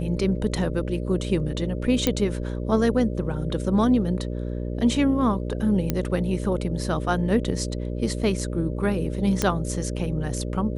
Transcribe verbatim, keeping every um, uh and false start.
remained imperturbably good-humoured and appreciative while they went the round of the monument, and she remarked only that when he thought himself unnoticed, his face grew grave and his answers came less promptly.